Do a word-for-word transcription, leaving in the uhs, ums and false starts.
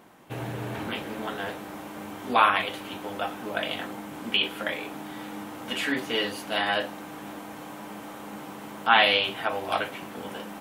make me want to lie to people about who I am and be afraid. The truth is that I have a lot of people that